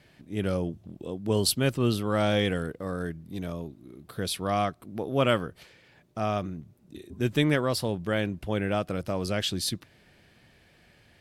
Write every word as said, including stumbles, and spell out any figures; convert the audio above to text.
you know, Will Smith was right, or, or you know, Chris Rock, whatever. Um, the thing that Russell Brand pointed out that I thought was actually super